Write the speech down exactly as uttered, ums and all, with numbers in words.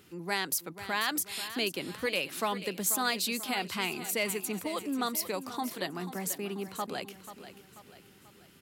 Ramps for Prams. Megan Pritick from the Beside You campaign says it's important mums feel confident when breastfeeding in public.